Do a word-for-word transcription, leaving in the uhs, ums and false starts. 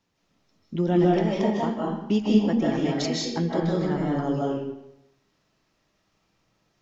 Durant aquella etapa, Vico patia flexes en tota mena d'alcohol.